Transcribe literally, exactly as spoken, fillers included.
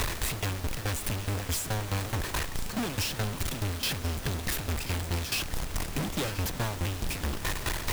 figyelmi keresztény gyógyás számára különösen a tudománysegítők felkérés. Mit jelent ma a béke?